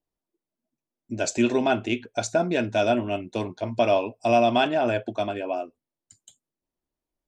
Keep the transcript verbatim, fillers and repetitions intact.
D'estil romàntic, està ambientada en un entorn camperol a l'Alemanya a l'època medieval.